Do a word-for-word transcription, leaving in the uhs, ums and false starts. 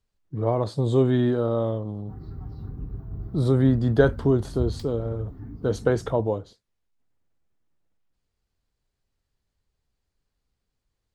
Ja, das sind so wie, ähm, so wie die Deadpools des, äh, der Space Cowboys.